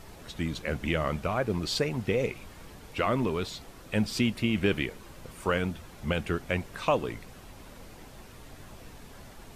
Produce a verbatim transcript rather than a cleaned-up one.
sixties and beyond died on the same day. John Lewis and C T Vivian, a friend, mentor, and colleague